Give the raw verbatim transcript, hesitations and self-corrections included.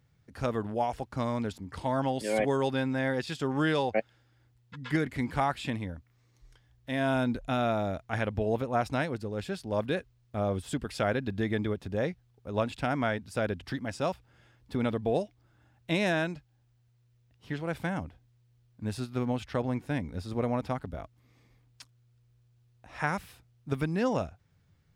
covered waffle cone. There's some caramel right. swirled in there. It's just a real right. good concoction here. And uh, I had a bowl of it last night. It was delicious. Loved it. I uh, was super excited to dig into it today. At lunchtime, I decided to treat myself to another bowl. And here's what I found. And this is the most troubling thing. This is what I want to talk about. Half the vanilla